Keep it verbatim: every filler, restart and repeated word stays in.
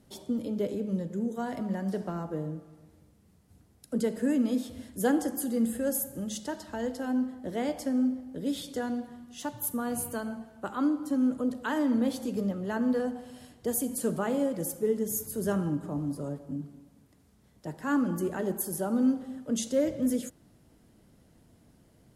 in der Ebene Dura im Lande Babel. Und der König sandte zu den Fürsten, Statthaltern, Räten, Richtern, Schatzmeistern, Beamten und allen Mächtigen im Lande, dass sie zur Weihe des Bildes zusammenkommen sollten. Da kamen sie alle zusammen und stellten sich